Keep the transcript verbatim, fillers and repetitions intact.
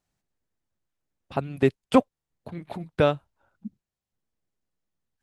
반대쪽 쿵쿵 따.